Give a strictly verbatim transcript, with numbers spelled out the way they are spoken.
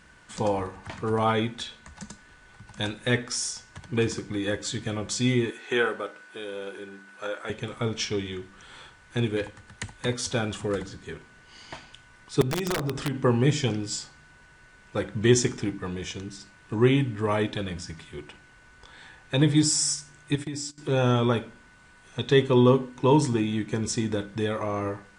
for right, and X, basically X you cannot see it here, but uh, in, I, I can I'll show you anyway. X stands for execute. So these are the three permissions, like basic three permissions: read, write, and execute. And if you if you uh, like uh, take a look closely, you can see that there are